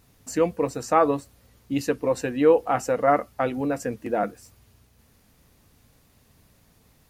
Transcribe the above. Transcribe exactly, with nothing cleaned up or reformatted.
procesados y se procedió a cerrar algunas entidades.